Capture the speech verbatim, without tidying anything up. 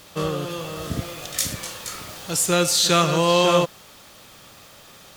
پس از شهادت